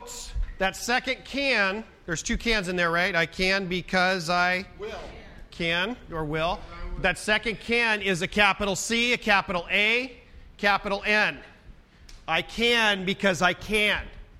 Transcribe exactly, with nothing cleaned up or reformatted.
That second can, there's two cans in there, right? I can because I will. Can or will. That second can is a capital C, a capital A, capital N. I can because I can.